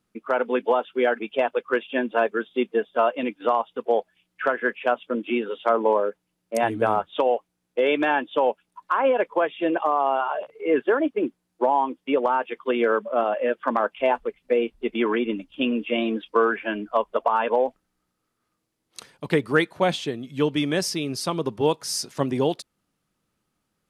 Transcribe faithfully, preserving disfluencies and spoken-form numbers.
incredibly blessed we are to be Catholic Christians. I've received this uh, inexhaustible treasure chest from Jesus our Lord. And uh, so, amen. So I had a question. Uh, is there anything wrong theologically or uh, from our Catholic faith to be reading the King James Version of the Bible? Okay, great question. You'll be missing some of the books from the Old